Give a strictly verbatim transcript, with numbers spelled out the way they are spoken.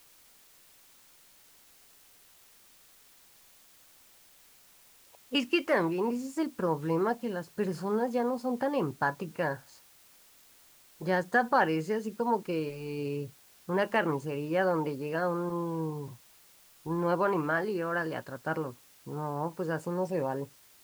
Es que también ese es el problema, que las personas ya no son tan empáticas. Ya hasta parece así como que una carnicería donde llega un, un nuevo animal y órale a tratarlo. No, pues así no se vale.